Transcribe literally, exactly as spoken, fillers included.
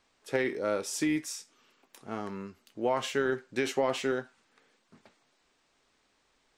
ta uh, seats, um, washer, dishwasher,